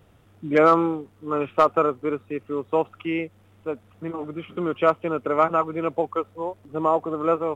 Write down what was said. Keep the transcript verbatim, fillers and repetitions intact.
гледам на нещата, разбира се, и философски. След миналогодишното ми участие на трева една година по-късно, за малко да вляза в